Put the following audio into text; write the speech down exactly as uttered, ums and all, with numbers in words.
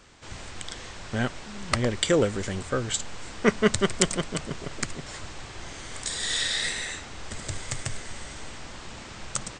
Well, I gotta kill everything first.